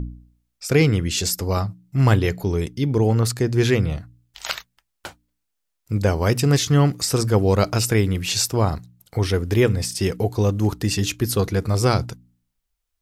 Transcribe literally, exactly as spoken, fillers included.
Строение вещества, молекулы и броуновское движение. Давайте начнем с разговора о строении вещества. Уже в древности, около двух тысяч пятисот лет назад,